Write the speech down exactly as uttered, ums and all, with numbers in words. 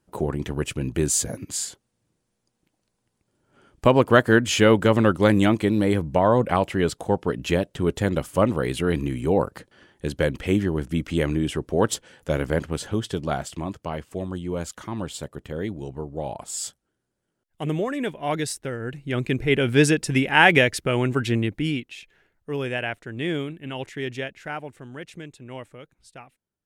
according to Richmond BizSense. Public records show Governor Glenn Youngkin may have borrowed Altria's corporate jet to attend a fundraiser in New York. As Ben Paviour with V P M News reports, that event was hosted last month by former U S Commerce Secretary Wilbur Ross. On the morning of August third, Youngkin paid a visit to the Ag Expo in Virginia Beach. Early that afternoon, an Altria jet traveled from Richmond to Norfolk, stopped